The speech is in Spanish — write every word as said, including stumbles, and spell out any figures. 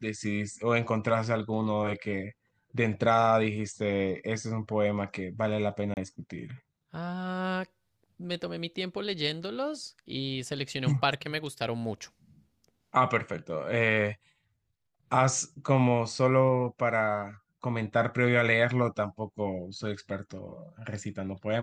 decidiste o encontraste alguno de que de entrada dijiste, este es un poema que vale la pena discutir? Ah, me tomé mi tiempo leyéndolos y seleccioné un par que me gustaron mucho. Ah, perfecto. Eh, haz como solo para comentar previo a leerlo, tampoco soy experto recitando poemas.